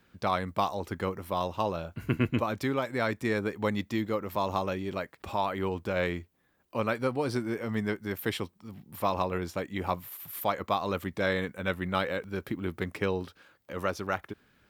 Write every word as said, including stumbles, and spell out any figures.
die in battle to go to Valhalla. But I do like the idea that when you do go to Valhalla, you like party all day. Or like, the, what is it? I mean, the, the official Valhalla is like you have fight a battle every day and, and every night the people who've been killed are resurrected.